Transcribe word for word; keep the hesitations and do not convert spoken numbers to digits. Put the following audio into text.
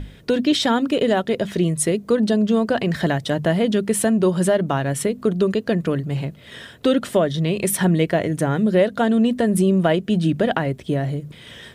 तुर्की शाम के इलाके अफरीन से कुर्द जंगजुओं का इनखला चाहता है, जो कि सन दो हज़ार बारह से कुर्दों के कंट्रोल में है। तुर्क फौज ने इस हमले का इल्ज़ाम गैर कानूनी तंजीम वाई पी जी पर आयद किया है।